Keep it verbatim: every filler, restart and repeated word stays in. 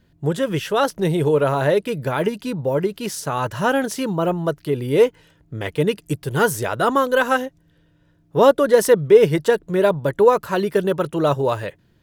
मुझे विश्वास नहीं हो रहा है कि गाड़ी की बॉडी की साधारण सी मरम्मत के लिए मैकेनिक इतना ज़्यादा माँग रहा है। वह तो जैसे बेहिचक मेरा बटुआ खाली करने पर तुला हुआ है!